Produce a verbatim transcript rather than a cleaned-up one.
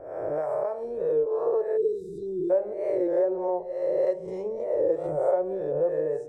Également ethnique d'une famille de noblesse.